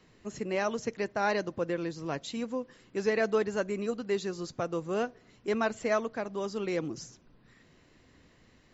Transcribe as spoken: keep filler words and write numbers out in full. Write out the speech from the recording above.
Cinello, secretária do Poder Legislativo, e os vereadores Adenildo de Jesus Padovan e Marcelo Cardoso Lemos.